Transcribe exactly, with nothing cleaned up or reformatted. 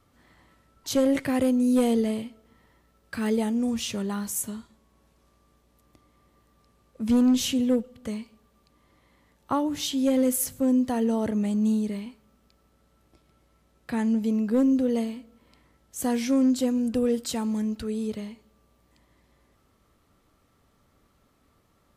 cel care în ele calea nu și-o lasă. Vin și lupte, au și ele sfânta lor menire, ca învingându-le să ajungem dulcea mântuire.